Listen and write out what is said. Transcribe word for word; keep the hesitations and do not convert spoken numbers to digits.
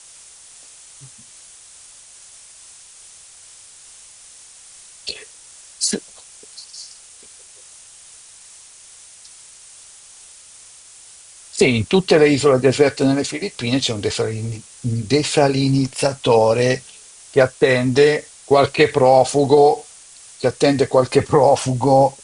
S- Sì, in tutte le isole deserte nelle Filippine c'è un desalini- un desalinizzatore che attende qualche profugo, che attende qualche profugo